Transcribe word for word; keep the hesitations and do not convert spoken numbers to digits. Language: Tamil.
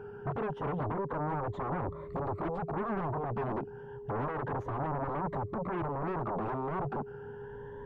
டெம்பரேச்சரை எவ்வளவு கம்மியாக வச்சாலும் இந்த ஃப்ரிட்ஜ் கூலிங் ஆக மாட்டேங்குது. உள்ள இருக்கிற சாமானெல்லாம் கெட்டு போயிடும் போல இருக்கு, பயமா இருக்கு.